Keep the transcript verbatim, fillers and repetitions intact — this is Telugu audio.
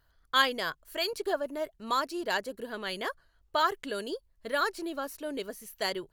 ఆయన ఫ్రెంచ్ గవర్నర్ మాజీ రాజగృహం అయిన పార్క్ లోని రాజ్ నివాస్ లో నివసిస్తారు.